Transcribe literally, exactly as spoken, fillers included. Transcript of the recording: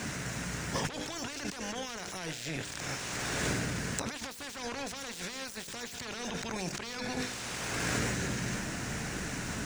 ou quando ele demora a agir. Talvez você já orou várias vezes, está esperando por um emprego,